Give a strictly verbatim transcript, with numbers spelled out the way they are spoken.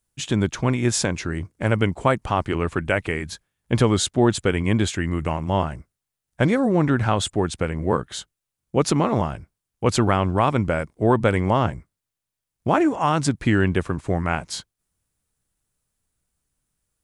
in the twentieth century and have been quite popular for decades until the sports betting industry moved online. Have you ever wondered how sports betting works? What's a moneyline? What's a round-robin bet or a betting line? Why do odds appear in different formats?